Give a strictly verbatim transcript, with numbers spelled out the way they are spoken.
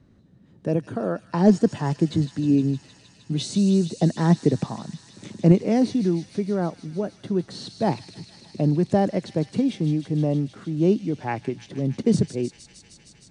that occur as the package is being received and acted upon. And it asks you to figure out what to expect. And with that expectation, you can then create your package to anticipate